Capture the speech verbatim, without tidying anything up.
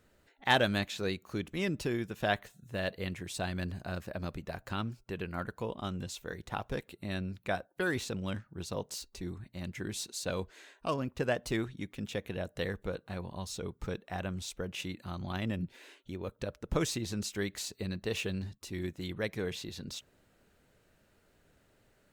Adam actually clued me into the fact that Andrew Simon of M L B dot com did an article on this very topic and got very similar results to Andrew's. So I'll link to that too. You can check it out there, but I will also put Adam's spreadsheet online, and he looked up the postseason streaks in addition to the regular season streaks.